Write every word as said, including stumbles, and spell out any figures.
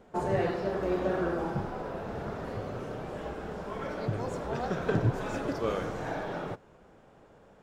véritablement.